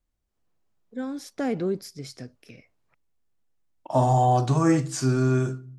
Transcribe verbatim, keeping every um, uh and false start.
フランス対ドイツでしたっけ？ああ、ドイツ。